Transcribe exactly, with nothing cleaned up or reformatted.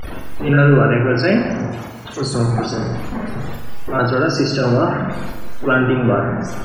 यिनीहरू भनेको चाहिँ उसमा पर्छ पाँचवटा सिस्टम अफ प्लान्टिङ भयो।